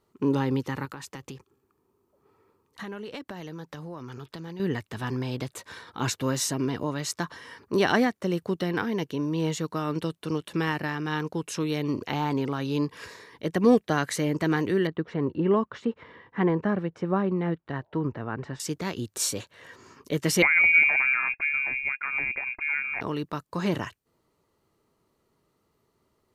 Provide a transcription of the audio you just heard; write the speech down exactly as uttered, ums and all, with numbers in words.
Vai mitä, rakas täti? Hän oli epäilemättä huomannut tämän yllättävän meidät astuessamme ovesta ja ajatteli, kuten ainakin mies, joka on tottunut määräämään kutsujen äänilajin, että muuttaakseen tämän yllätyksen iloksi hänen tarvitsi vain näyttää tuntevansa sitä itse, että se oli pakko herättää.